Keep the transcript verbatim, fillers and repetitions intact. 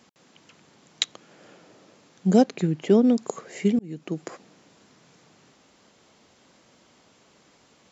гадкий утенок фильм ютуб